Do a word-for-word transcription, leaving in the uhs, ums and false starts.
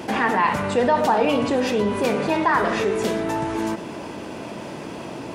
看来，觉得怀孕就是一件天大的事情。